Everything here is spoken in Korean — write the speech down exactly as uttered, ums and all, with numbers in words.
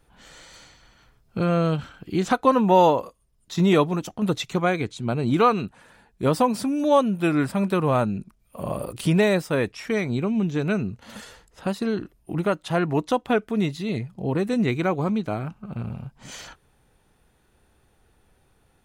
어, 이 사건은 뭐 진위 여부는 조금 더 지켜봐야겠지만은 이런 여성 승무원들을 상대로 한 어, 기내에서의 추행 이런 문제는 사실 우리가 잘 못 접할 뿐이지 오래된 얘기라고 합니다. 어.